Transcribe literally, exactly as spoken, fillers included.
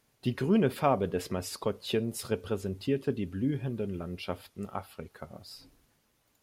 Die grüne Farbe des Maskottchens repräsentierte die blühenden Landschaften Afrikas.